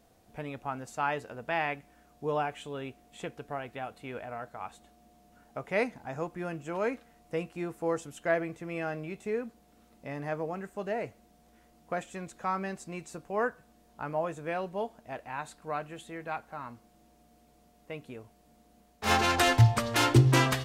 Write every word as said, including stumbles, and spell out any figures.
depending upon the size of the bag, we'll actually ship the product out to you at our cost. Okay, I hope you enjoy. Thank you for subscribing to me on YouTube, and have a wonderful day. Questions, comments, need support? I'm always available at ask roger sear dot com. Thank you.